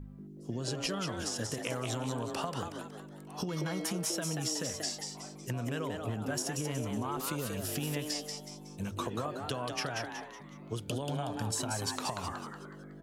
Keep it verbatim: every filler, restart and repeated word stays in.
who was a journalist at the Arizona Republic, who in nineteen seventy-six, in the middle of investigating the mafia in Phoenix in a corrupt dog track, was blown up inside his car.